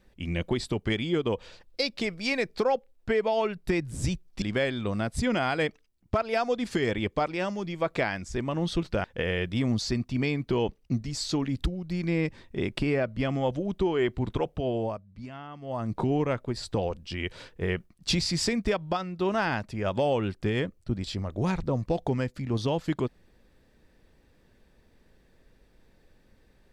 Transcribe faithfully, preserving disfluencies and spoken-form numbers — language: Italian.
in questo periodo e che viene troppe volte zitti a livello nazionale, parliamo di ferie, parliamo di vacanze, ma non soltanto, eh, di un sentimento di solitudine eh, che abbiamo avuto e purtroppo abbiamo ancora quest'oggi. Eh, ci si sente abbandonati a volte. Tu dici, ma guarda un po' com'è filosofico.